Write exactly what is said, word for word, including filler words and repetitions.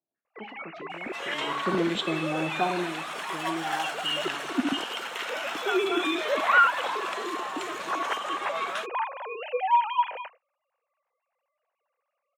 difficulty watching. I couldn't understand why. I thought I was going off.